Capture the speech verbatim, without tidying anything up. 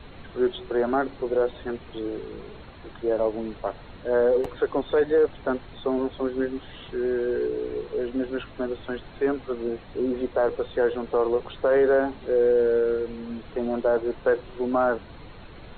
os produtos de pré-amar poderá sempre criar algum impacto. Uh, o que se aconselha, portanto, são, são os mesmos, uh, as mesmas recomendações de sempre, de evitar passear junto à orla costeira, uh, quem andar perto do mar